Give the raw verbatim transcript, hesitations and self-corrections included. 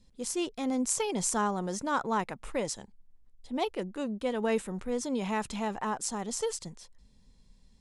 You see, an insane asylum is not like a prison. To make a good getaway from prison, you have to have outside assistance.